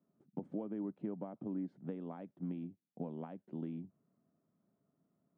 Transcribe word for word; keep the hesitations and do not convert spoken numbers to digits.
before they were killed by police, they liked me or liked Lee.